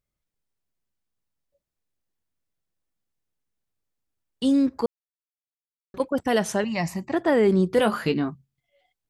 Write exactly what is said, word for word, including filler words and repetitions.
Inco- Tampoco esta la sabía, se trata de nitrógeno.